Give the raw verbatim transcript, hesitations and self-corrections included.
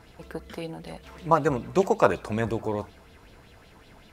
いくっていうので、まあでもどこかで止めどころ